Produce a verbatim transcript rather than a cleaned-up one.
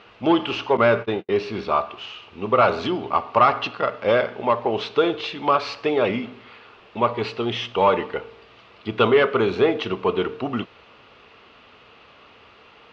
Muitos cometem esses atos. No Brasil, a prática é uma constante, mas tem aí uma questão histórica, que também é presente no poder público.